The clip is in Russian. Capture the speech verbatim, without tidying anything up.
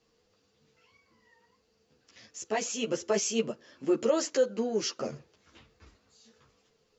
спасибо спасибо вы просто душка